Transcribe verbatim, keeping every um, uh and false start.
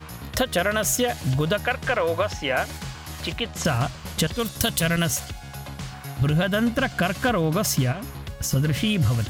चतुर्थचरणस्य गुदकर्करोगस्य चिकित्सा चतुर्थचरणस्य बृहदन्त्रकर्करोगस्य सदृशी भवति।